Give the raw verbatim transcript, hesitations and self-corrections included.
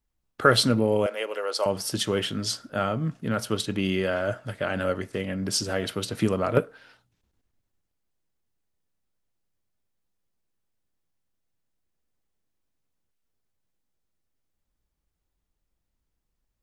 personable and able to resolve situations. Um, you're not supposed to be uh, like I know everything and this is how you're supposed to feel about it.